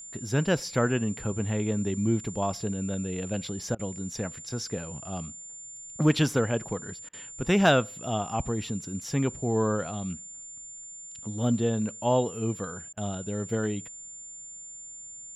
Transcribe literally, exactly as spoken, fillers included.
Zendesk started in Copenhagen, they moved to Boston, and then they eventually settled in San Francisco, um, which is their headquarters. But they have uh, operations in Singapore, um, London, all over. Uh, they're a very